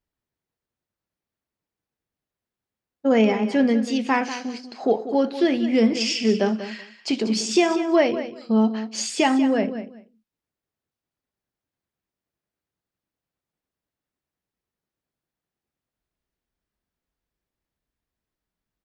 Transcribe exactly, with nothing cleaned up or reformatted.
对呀，就能激发出火锅最原始的这种鲜味和香味。